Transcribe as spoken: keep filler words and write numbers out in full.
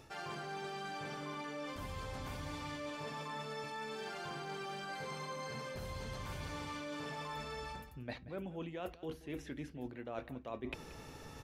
महकमा माहौलियात और safe city smoke radar के मुताबिक